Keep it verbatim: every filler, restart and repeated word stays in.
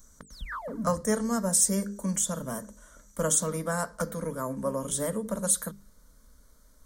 El terme va ser conservat, però se li va atorgar un valor zero per descartar.